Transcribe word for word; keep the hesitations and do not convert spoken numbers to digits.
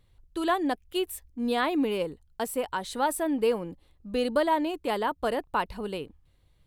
तुला नक्कीच न्याय मिळेल असे आश्वासन देऊन बिरबलाने त्याला परत पाठवले.